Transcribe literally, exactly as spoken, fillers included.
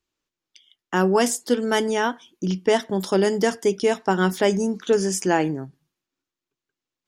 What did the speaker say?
À WrestleMania, il perd contre l'Undertaker par un Flying Clothesline.